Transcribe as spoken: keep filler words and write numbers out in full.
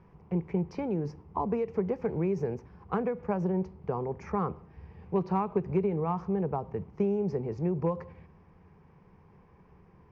and continues, albeit for different reasons, under President Donald Trump. We'll talk with Gideon Rachman about the themes in his new book,